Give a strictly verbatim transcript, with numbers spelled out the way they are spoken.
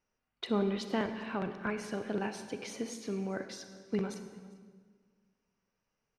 To understand how an isoelastic system works, we must